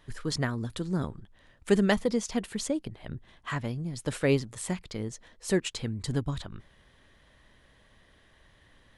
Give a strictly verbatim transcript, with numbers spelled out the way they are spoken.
Ruth was now left alone, for the Methodist had forsaken him, having, as the phrase of the sect is, searched him to the bottom.